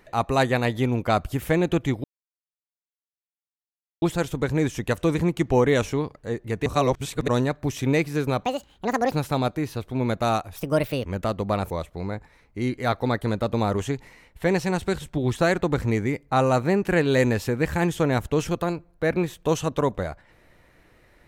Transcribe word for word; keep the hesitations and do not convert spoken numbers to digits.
απλά για να γίνουν κάποιοι. Φαίνεται ότι γούσταρες το παιχνίδι σου και αυτό δείχνει και η πορεία σου. Ε, γιατί έχω χαλώσει χρόνια που συνέχιζες να παίζεις ενώ θα μπορείς να σταματήσεις, ας πούμε, μετά στην κορυφή. Μετά τον Παναθό, ας πούμε, ή, ή ακόμα και μετά το Μαρούσι. Φαίνεσαι ένας παίκτης που γουστάρει το παιχνίδι, αλλά δεν τρελαίνεσαι, δεν χάνεις τον εαυτό σου όταν παίρνεις τόσα τρόπαια.